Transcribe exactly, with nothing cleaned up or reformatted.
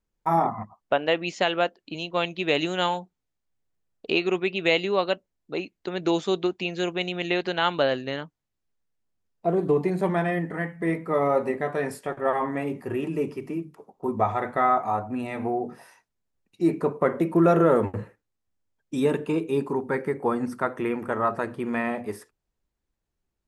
हाँ पंद्रह बीस साल बाद इन्हीं कॉइन की वैल्यू ना हो। एक रुपए की वैल्यू अगर भाई तुम्हें दो सौ दो तीन सौ रुपये नहीं मिल रहे हो तो नाम बदल देना। अरे दो तीन सौ मैंने इंटरनेट पे एक अ, देखा था, इंस्टाग्राम में एक रील देखी थी। कोई बाहर का आदमी है वो, एक पर्टिकुलर ईयर के एक रुपए के कॉइन्स का क्लेम कर रहा था कि मैं इस